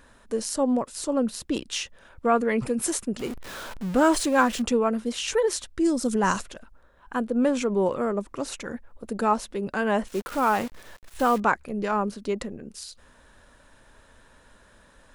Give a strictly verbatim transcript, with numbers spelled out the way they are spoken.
this somewhat solemn speech, rather inconsistently, bursting out into one of his shrillest peals of laughter, and the miserable Earl of Gloucester, with a gasping, unearthly cry, fell back in the arms of the attendants.